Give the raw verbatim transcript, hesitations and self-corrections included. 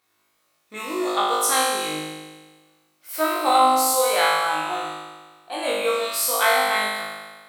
Mehunu abotan mmienu. Fam hɔ nso yɛ ahabanmono, ɛna wiem nso ayɛ hann kakra.